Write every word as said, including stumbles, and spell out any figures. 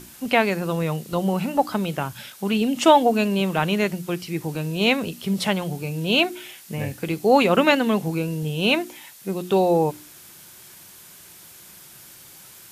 함께하게 돼서 너무, 영, 너무 행복합니다. 우리 임초원 고객님, 라니네 등불티비 고객님, 김찬용 고객님, 네, 네. 그리고 여름의 눈물 고객님, 그리고 또